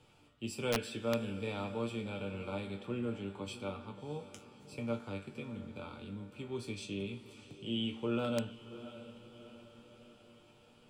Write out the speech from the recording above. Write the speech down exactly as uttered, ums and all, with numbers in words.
이스라엘 집안이 내 아버지의 나라를 나에게 돌려줄 것이다 하고 생각하였기 때문입니다. 이 므피보셋이 이 곤란한